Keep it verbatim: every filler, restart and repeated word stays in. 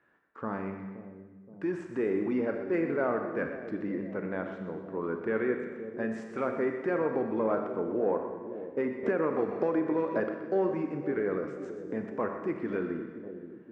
crying, "This day we have paid our debt to the international proletariat and struck a terrible blow at the war. A terrible body blow at all the imperialists, and particularly